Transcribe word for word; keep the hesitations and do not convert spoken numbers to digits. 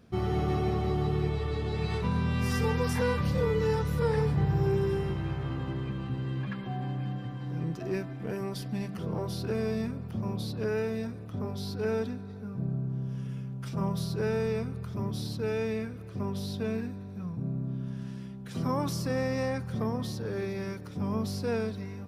It brings me closer, yeah, closer, yeah, closer to you. Closer, yeah, closer, yeah, closer to you. Closer, yeah, closer, yeah, closer to you.